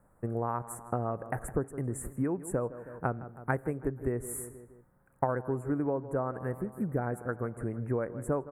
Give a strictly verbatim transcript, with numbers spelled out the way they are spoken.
lots of experts in this field. So um, I think that this article is really well done, and I think you guys are going to enjoy it. And so